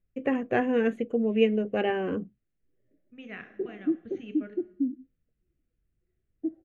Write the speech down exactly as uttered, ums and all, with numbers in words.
¿Qué estás, estás así como viendo para... Mira, bueno, pues sí, por,